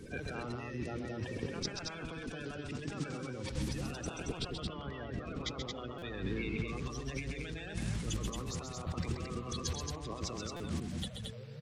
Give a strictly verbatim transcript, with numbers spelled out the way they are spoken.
Dan, dan, una pena no haber podido tener la visibilidad, pero bueno, ya estaremos a todavía, estaremos a todavía. Y con la Iñaki Jiménez, nuestro protagonista particular de nuestros foros, lo ha hecho de hoy.